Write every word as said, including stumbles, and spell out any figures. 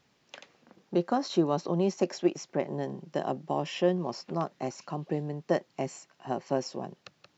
because she was only six weeks pregnant the abortion was not as complimented as her first one